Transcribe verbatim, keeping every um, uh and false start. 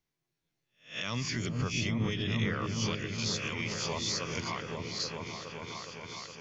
Down through the perfume-weighted air fluttered the snowy fluffs of the cottonwoods.